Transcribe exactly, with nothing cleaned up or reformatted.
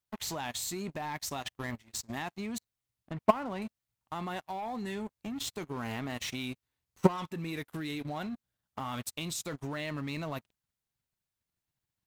slash C backslash Graham Jason Matthews. And finally, on my all-new Instagram, as she prompted me to create one, um, it's Instagram Ramina, like